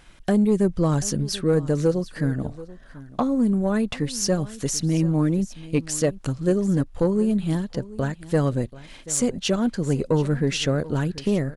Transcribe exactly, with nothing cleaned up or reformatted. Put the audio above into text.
Under the blossoms rode the little colonel, all in white herself this May morning, except the little Napoleon hat of black velvet set jauntily over her short light hair.